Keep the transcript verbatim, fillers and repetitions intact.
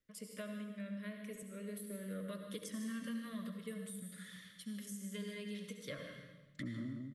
Gerçekten bilmiyorum. Herkes böyle söylüyor. Bak geçenlerde ne oldu biliyor musun? Şimdi biz vizelere girdik ya. Hı hı.